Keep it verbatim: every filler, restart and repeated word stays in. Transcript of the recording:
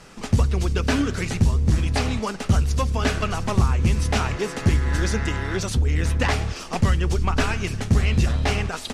Fucking with the food, a crazy fuck, really twenty-one, hunts for fun, but not for lions, tigers, bears, and deers, I swear it's that. I'll burn you with my iron, brand you, and I swear.